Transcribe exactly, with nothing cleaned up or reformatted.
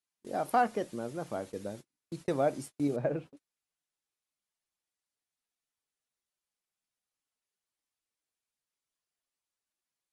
Ya fark etmez, ne fark eder? İti var, isteği var.